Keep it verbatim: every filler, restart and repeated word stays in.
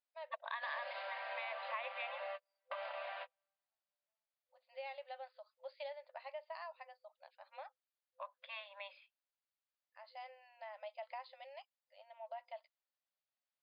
طب انا انا مش عايز يعني. وتنزلي عليه بلبن سخن. بصي لازم تبقى حاجه ساقعه وحاجه سخنه، فاهمه؟ اوكي ماشي. عشان ما يكلكعش منك، لان موضوع الكلكع